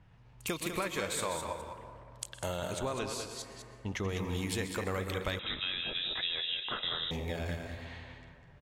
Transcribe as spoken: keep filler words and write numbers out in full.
Guilty pleasure song, uh, as well as enjoying music on a regular basis. Uh,